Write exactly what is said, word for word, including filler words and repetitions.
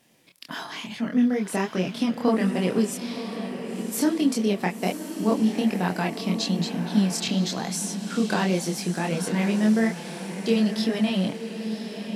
oh, I don't remember exactly. I can't quote him, but it was something to the effect that what we think about God can't change him. He is changeless. Who God is is who God is. And I remember doing a Q and A